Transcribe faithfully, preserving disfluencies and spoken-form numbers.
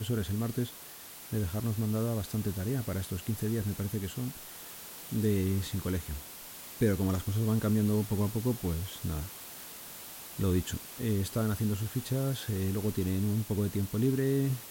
profesores el martes de dejarnos mandada bastante tarea para estos quince días, me parece que son, de sin colegio. Pero como las cosas van cambiando poco a poco, pues nada, lo dicho, eh, están haciendo sus fichas, eh, luego tienen un poco de tiempo libre,